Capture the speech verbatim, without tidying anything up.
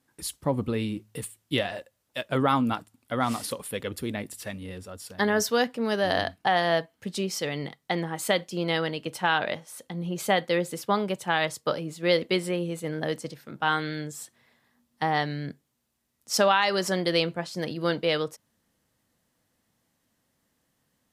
It's probably, if yeah, around that around that sort of figure, between eight to ten years, I'd say. And I was working with a, a producer, and, and I said, do you know any guitarists? And he said, there is this one guitarist, but he's really busy. He's in loads of different bands. Um, so I was under the impression that you wouldn't be able to.